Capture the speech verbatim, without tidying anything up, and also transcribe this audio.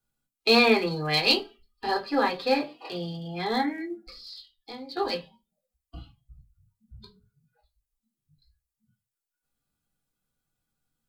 Anyway, I hope you like it and enjoy.